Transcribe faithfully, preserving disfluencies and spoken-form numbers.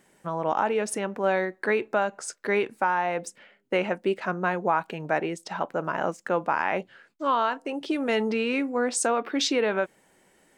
A little audio sampler, great books, great vibes. They have become my walking buddies to help the miles go by. Aw, thank you, Mindy. We're so appreciative of